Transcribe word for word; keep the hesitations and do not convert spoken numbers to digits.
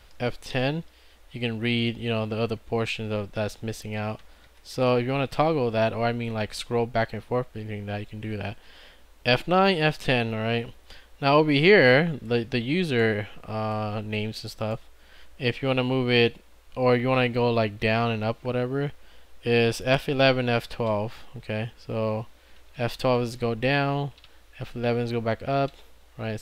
F ten, you can read, you know, the other portions of that's missing out. So if you want to toggle that, or I mean like scroll back and forth between that, you can do that. F nine, F ten, alright. Now over here, the, the user uh, names and stuff, if you want to move it, or you want to go like down and up, whatever, is F eleven, F twelve. Okay, so F twelve is go down, F eleven is go back up, right?